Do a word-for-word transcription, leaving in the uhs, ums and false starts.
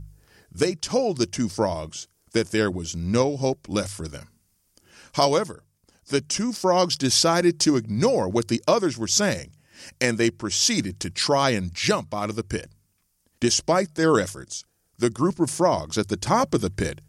They told the two frogs that there was no hope left for them. However, the two frogs decided to ignore what the others were saying, and they proceeded to try and jump out of the pit. Despite their efforts, the group of frogs at the top of the pit